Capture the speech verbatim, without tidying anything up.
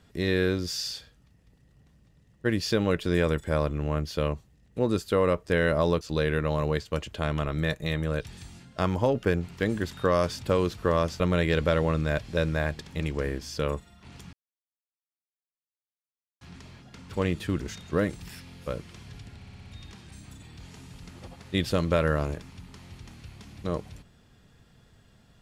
is pretty similar to the other paladin one, so we'll just throw it up there. I'll look later. Don't want to waste a bunch of time on a amulet. I'm hoping, fingers crossed, toes crossed, I'm going to get a better one than that, than that anyways, so. twenty-two to strength, but need something better on it. Nope.